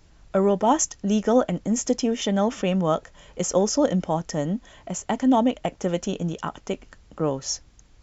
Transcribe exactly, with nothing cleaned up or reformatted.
A robust legal and institutional framework is also important as economic activity in the Arctic grows